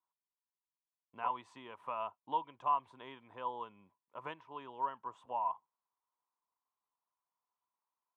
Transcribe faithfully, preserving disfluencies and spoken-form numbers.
Now we see if uh, Logan Thompson, Aiden Hill, and eventually Laurent Brossoit